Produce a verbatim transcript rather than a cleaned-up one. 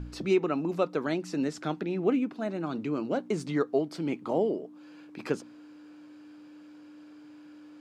to be able to move up the ranks in this company? What are you planning on doing? What is your ultimate goal? Because